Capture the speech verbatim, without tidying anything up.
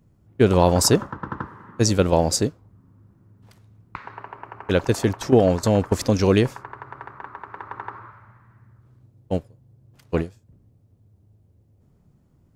Il va devoir avancer. Vas-y, il va devoir avancer. Il a peut-être fait le tour en, faisant, en profitant du relief. Bon, relief.